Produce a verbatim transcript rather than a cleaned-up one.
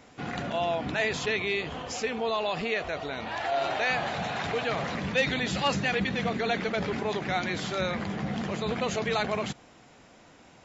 A nehézségi színvonala hihetetlen, de ugye végül is azt nyeri mindig, aki a legtöbbet tud produkálni, és most az utolsó világban